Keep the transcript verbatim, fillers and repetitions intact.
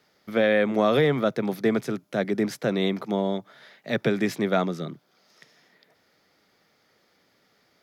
ומוארים, ואתם עובדים אצל תאגידים סתניים כמו אפל, דיסני ואמזון.